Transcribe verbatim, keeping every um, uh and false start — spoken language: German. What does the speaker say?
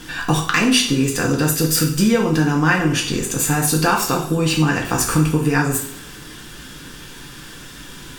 auch einstehst, also dass du zu dir und deiner Meinung stehst. Das heißt, du darfst auch ruhig mal etwas Kontroverses